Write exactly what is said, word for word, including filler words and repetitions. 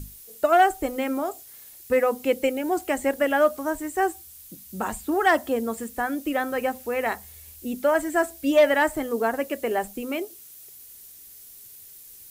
todas tenemos, pero que tenemos que hacer de lado todas esas basura que nos están tirando allá afuera y todas esas piedras en lugar de que te lastimen.